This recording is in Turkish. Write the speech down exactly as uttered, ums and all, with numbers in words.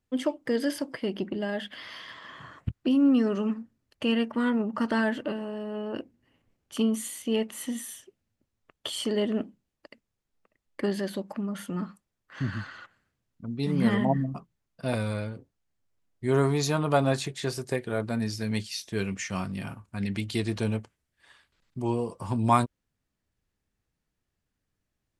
Çok göze sokuyor gibiler. Bilmiyorum. Gerek var mı bu kadar e, cinsiyetsiz kişilerin göze sokulmasına? Bilmiyorum Yani, ama e, Eurovision'u ben açıkçası tekrardan izlemek istiyorum şu an ya. Hani bir geri dönüp bu